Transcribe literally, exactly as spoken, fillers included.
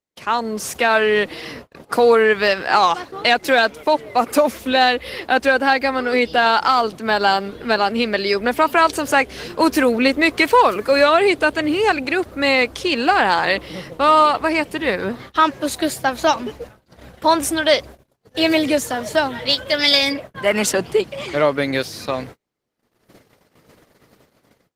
handskar, korv, ja, jag tror att foppatofflor, jag tror att här kan man nog hitta allt mellan, mellan himmel och jord, men framförallt som sagt otroligt mycket folk, och jag har hittat en hel grupp med killar här. Vad, vad heter du? Hampus Gustafsson. Pontus Nordin. Emil Gustafsson. Victor Melin. Dennis Huttig. Robin Gustafsson.